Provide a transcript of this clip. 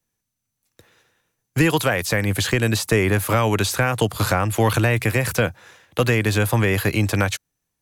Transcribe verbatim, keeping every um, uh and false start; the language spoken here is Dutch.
Wereldwijd zijn in verschillende steden vrouwen de straat opgegaan voor gelijke rechten. Dat deden ze vanwege internationale